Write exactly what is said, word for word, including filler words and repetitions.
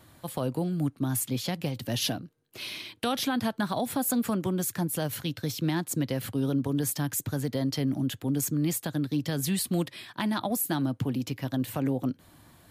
Verfolgung mutmaßlicher Geldwäsche. Deutschland hat nach Auffassung von Bundeskanzler Friedrich Merz mit der früheren Bundestagspräsidentin und Bundesministerin Rita Süssmuth eine Ausnahmepolitikerin verloren.